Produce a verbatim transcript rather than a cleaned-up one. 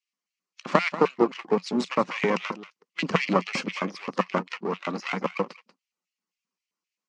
A fák sokszor szúszva fehér lett, mintha illatos virágzoltak meg voltán az ágakat.